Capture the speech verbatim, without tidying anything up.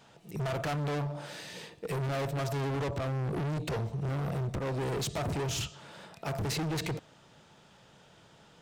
y marcando eh, una vez más desde Europa un, un hito, ¿no?, en pro de espacios accesibles que